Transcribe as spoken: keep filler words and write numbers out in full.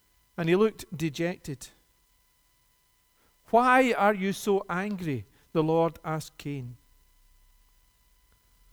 And he looked dejected. "Why are you so angry?" the Lord asked Cain.